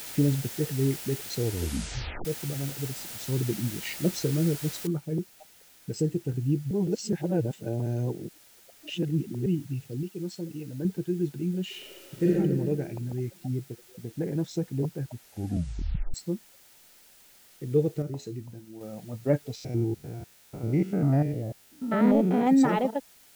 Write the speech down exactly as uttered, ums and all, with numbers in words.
في ناس بتكتب ايه بيكتب صور رهيب، بكتب انا ادرس صور بالانجلش، نفس المنهج نفس كل حاجه، بس انت بتجيب نفس الهدف. آه اللي بيخليكي مثلا ايه لما انت تدرس بالانجلش ترجع لمراجع اجنبيه كتير، بتلاقي نفسك اللي انت اصلا اللغه بتاعتك كويسه جدا وبراكتس. انا عارفك